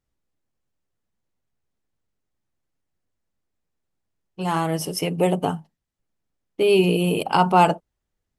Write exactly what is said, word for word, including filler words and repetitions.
Claro, eso sí es verdad. Sí, aparte.